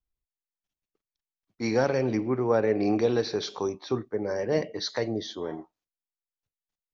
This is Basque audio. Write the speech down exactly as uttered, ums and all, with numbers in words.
Bigarren liburuaren ingelesezko itzulpena ere eskaini zuen.